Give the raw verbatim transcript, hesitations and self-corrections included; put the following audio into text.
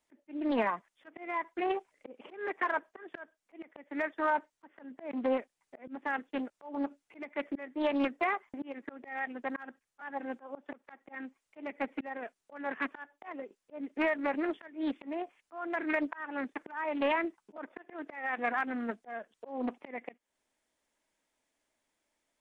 بالمية شوفي أبلي هم كربتم شو تلك شو أصل بين مثلا كن أو تلك الذي نبدأ هي السوداء مثلا قادر نتوصل كتان تلك السلر ونر حسابته يرمر نمشي ليشني ونر من بعض الشقراء لين ورثته وتغير أنا أو نتلك